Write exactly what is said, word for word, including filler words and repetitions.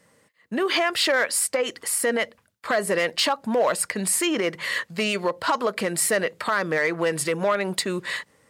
New Hampshire State Senate President Chuck Morse conceded the Republican Senate primary Wednesday morning to